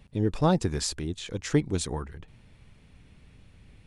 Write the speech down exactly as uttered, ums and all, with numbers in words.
In reply to this speech, a treat was ordered.